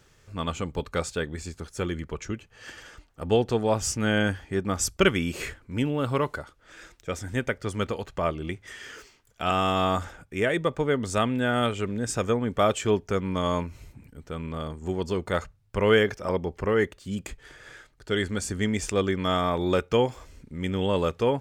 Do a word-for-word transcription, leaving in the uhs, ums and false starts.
na našom podcaste, ak by si to chceli vypočuť. A bol to vlastne jedna z prvých minulého roka. Čiže vlastne hneď takto sme to odpálili. A ja iba poviem za mňa, že mne sa veľmi páčil ten, ten v úvodzovkách projekt alebo projektík, ktorý sme si vymysleli na leto, minulé leto.